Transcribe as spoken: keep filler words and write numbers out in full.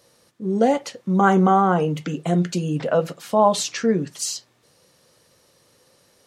Let my mind be emptied of false truths.